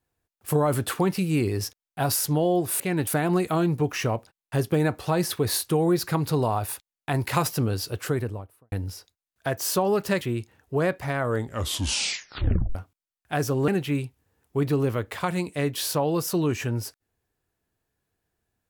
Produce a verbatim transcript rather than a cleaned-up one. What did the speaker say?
For over twenty years, our small family-owned bookshop has been a place where stories come to life and customers are treated like friends. At Solar Technology, we're powering as a As a Energy, we deliver cutting-edge solar solutions